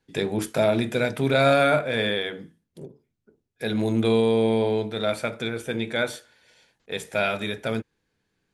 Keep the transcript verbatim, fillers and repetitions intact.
¿Te gusta la literatura? Eh, el mundo de las artes escénicas está directamente.